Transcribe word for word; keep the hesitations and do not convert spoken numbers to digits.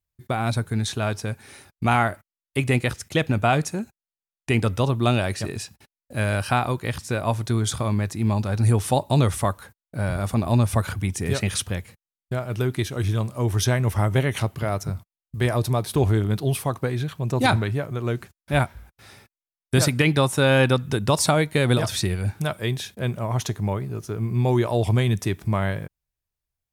bij aan zou kunnen sluiten. Maar ik denk echt klep naar buiten. Ik denk dat dat het belangrijkste ja. is. Uh, ga ook echt uh, af en toe eens gewoon met iemand uit een heel va- ander vak, uh, van een ander vakgebied is ja. in gesprek. Ja, het leuke is als je dan over zijn of haar werk gaat praten, ben je automatisch toch weer met ons vak bezig. Want dat ja. is een beetje, ja, dat leuk. Ja. Dus ja. ik denk dat, uh, dat dat zou ik uh, willen ja. adviseren. Nou, eens. En uh, hartstikke mooi. Dat is uh, een mooie algemene tip, maar